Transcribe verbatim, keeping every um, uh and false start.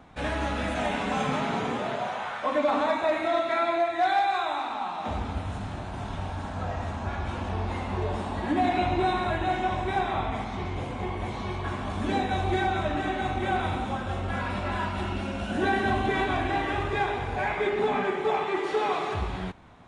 Oke, bahasa itu kalian ya. Let up ya, let up ya. Let up ya, let up ya. Let up ya, let up ya. Everybody fucking talk.